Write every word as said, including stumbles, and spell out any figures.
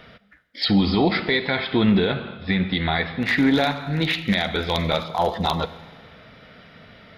Zu so später Stunde sind die meisten Schüler nicht mehr besonders aufnahmefähig.